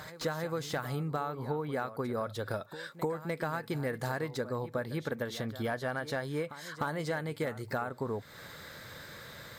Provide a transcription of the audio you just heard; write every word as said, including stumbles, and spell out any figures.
चाहे वो शाहीन बाग हो या कोई और जगह। कोर्ट ने कहा कि निर्धारित जगहों पर ही प्रदर्शन किया जाना चाहिए। आने जाने के अधिकार को रोक